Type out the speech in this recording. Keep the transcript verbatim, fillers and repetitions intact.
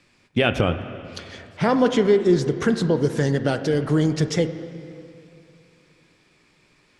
Yeah, John. How much of it is the principle of the thing about agreeing to take